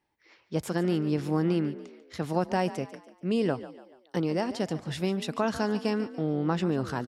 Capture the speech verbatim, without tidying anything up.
יצרנים, יבואנים, חברות הייטק, מי לא? אני יודעת שאתם חושבים שכל אחד מכם הוא משהו מיוחד.